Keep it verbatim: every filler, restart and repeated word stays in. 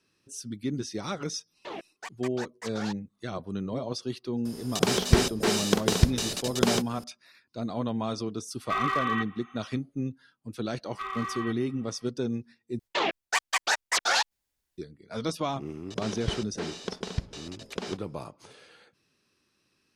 zu Beginn des Jahres, wo, ähm, ja, wo eine Neuausrichtung immer ansteht und wo man neue Dinge sich vorgenommen hat, dann auch nochmal so das zu verankern in den Blick nach hinten und vielleicht auch mal zu überlegen, was wird denn in gehen. Also das war, mhm. war ein sehr schönes Erlebnis. Mhm. Wunderbar.